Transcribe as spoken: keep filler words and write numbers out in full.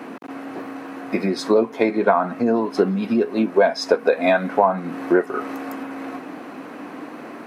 It is located on hills immediately west of the Antoine River.